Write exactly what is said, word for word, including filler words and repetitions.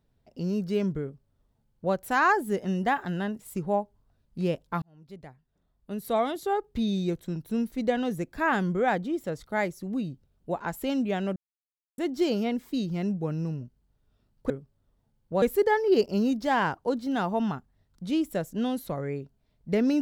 enyigye mber. Wɔtaa dze nda anan si hɔ yɛ ahomgyeda. Nsɔrensɔr pii yɛ tuntum fi da no dze kaa mber a Jesus Christ wui wɔ asɛnnua no do dze gyee hɛn fii hɛn bɔn no mu. Kwesi da no yɛ enyigye a ogyina hɔ ma Jesus no nsɔree. Dɛm